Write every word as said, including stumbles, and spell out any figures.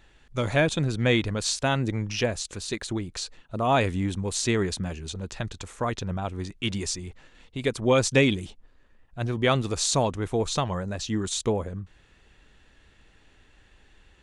Though Hareton has made him a standing jest for six weeks, and I have used more serious measures and attempted to frighten him out of his idiocy, he gets worse daily, and he'll be under the sod before summer unless you restore him.